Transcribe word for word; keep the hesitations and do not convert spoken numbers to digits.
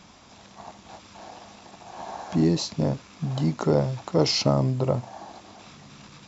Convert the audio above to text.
песня дикая кошандра